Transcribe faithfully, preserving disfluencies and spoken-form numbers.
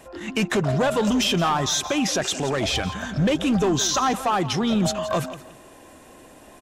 It could revolutionize space exploration, making those sci-fi dreams of